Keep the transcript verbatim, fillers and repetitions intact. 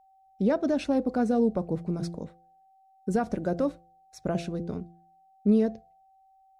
Я подошла и показала упаковку носков. «Завтрак готов?» – спрашивает он. «Нет».